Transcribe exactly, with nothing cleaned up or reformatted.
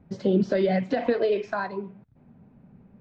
team. So yeah, it's definitely exciting.